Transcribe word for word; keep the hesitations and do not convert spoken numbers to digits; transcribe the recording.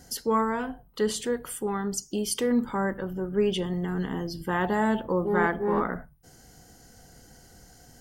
Kiswara district forms eastern part of the region known as Vadad or Vadgwar.